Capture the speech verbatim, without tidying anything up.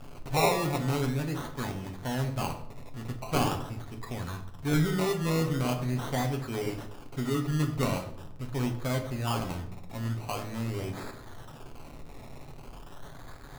Power is a million other stones falling back into fast into the corner. There's an old road enough in his savage rage to lose him his breath before he fell to lying on the pardon race.